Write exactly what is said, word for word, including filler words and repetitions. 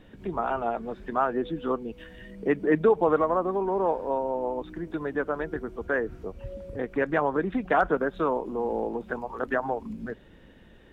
settimana, una settimana, dieci giorni, e, e dopo aver lavorato con loro ho scritto immediatamente questo testo eh, che abbiamo verificato e adesso lo, lo stiamo, l'abbiamo messo